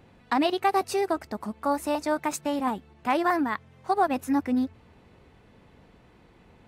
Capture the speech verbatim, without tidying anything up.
アメリカが中国と国交正常化して以来、台湾はほぼ別の国。